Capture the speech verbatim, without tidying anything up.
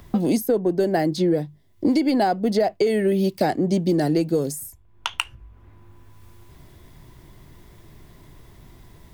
Ọ bụ isi obodo Naịjirịa, ndị bi n'Abuja erughị ka ndị bi na Lagos.